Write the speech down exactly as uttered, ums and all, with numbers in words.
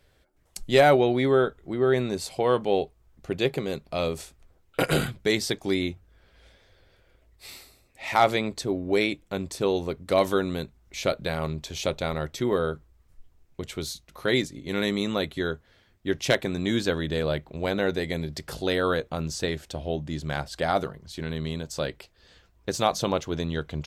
Yeah, well, we were we were in this horrible predicament of basically having to wait until the government shut down to shut down our tour, which was crazy. You know what I mean? Like you're you're checking the news every day, like when are they going to declare it unsafe to hold these mass gatherings? You know what I mean? It's like it's not so much within your control.